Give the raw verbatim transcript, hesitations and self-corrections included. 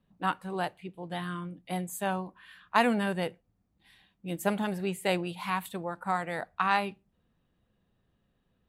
not to let people down. And so I don't know that, you know, sometimes we say we have to work harder. I